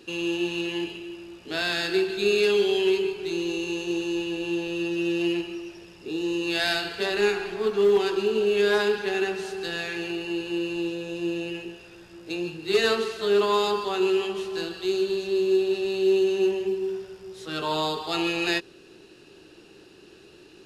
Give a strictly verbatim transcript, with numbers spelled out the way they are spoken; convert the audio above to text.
مالك يوم الدين إياك نعبد وإياك نستعين اهدنا الصراط المستقيم صراط الذين